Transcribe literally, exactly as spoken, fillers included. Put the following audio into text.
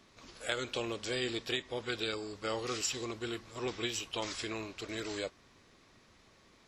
eventualno dve ili tri pobjede u Beogradu sigurno bili vrlo blizu tom finalnom turniru u Japanu.